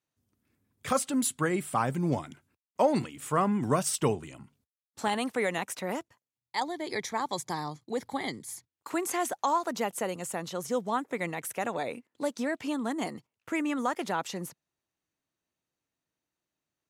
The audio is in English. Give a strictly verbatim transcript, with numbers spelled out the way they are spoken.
Custom Spray five in one. Only from Rust-Oleum. Planning for your next trip? Elevate your travel style with Quince. Quince has all the jet-setting essentials you'll want for your next getaway, like European linen, premium luggage options,